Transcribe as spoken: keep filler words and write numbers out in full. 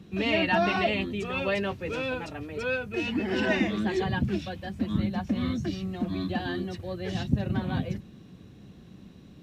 Mira, tenés estilo bueno, pero toma remedio. Saca la pipa, te haces el asesino, villano, no podés hacer nada.